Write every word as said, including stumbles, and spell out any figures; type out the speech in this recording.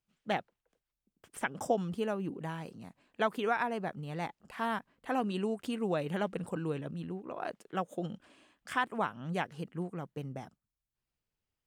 แบบสังคมที่เราอยู่ได้อย่างเงี้ยเราคิดว่าอะไรแบบนี้แหละถ้าถ้าเรามีลูกที่รวยถ้าเราเป็นคนรวยแล้วมีลูกเราเราคงคาดหวังอยากเห็นลูกเราเป็นแบบ